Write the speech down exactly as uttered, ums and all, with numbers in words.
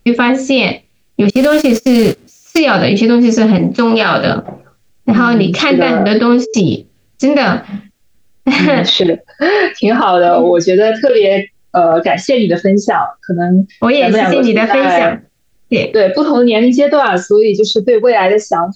会发现有些东西是次要的，有些东西是很重要的，然后你看待很多东西真的、嗯、是挺好的，我觉得特别呃感谢你的分享，可能我也谢谢你的分享，对对不同的年龄阶段，所以就是对未来的想